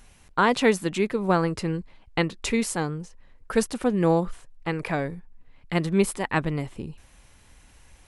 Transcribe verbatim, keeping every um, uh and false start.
I chose the Duke of Wellington and two sons, Christopher North and Co, and Mister Abernethy.